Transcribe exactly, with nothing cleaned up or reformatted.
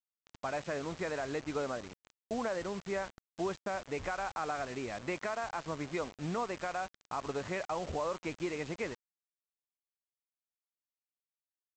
para esa denuncia del Atlético de Madrid. Una denuncia puesta de cara a la galería, de cara a su afición, no de cara a proteger a un jugador que quiere que se quede.